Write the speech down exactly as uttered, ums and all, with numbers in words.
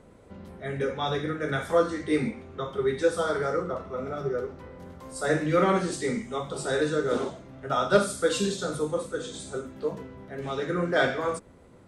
and మా దగ్గర ఉండే నెఫ్రాలజీ టీమ్ డాక్టర్ విద్యాసాగర్ గారు, డాక్టర్ రంగనాథ్ గారు, సై న్యూరాలజిస్ట్ టీమ్ డాక్టర్ శైలజ గారు and other specialist and super specialist హెల్ప్తో and మా దగ్గర ఉండే అడ్వాన్స్